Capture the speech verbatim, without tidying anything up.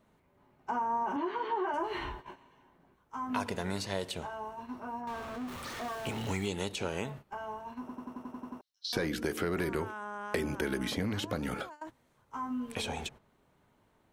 Ah, que también se ha hecho. Y muy bien hecho, ¿eh? seis de febrero, en Televisión Española. Eso es.